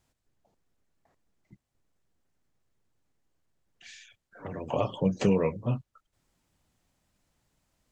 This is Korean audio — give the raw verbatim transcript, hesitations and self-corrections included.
그런가? 그건 또 그런가?